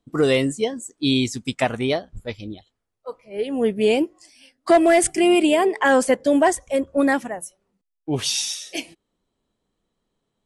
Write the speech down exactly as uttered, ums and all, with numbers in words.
prudencias y su picardía fue genial. Ok, muy bien. ¿Cómo describirían a doce tumbas en una frase? Uy.